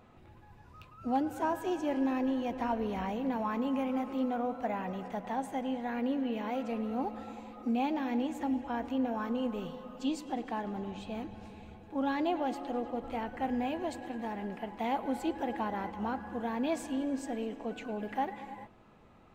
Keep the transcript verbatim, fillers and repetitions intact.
वंसासि जीर्णानि यथा विहाय नवानि गृह्णति नरोपराणि तथा शरीराणि विहाय जनियो नैनानि संपाति नवानि देहि। जिस प्रकार मनुष्य पुराने वस्त्रों को त्याग कर नए वस्त्र धारण करता है, उसी प्रकार आत्मा पुराने सीन शरीर को छोड़कर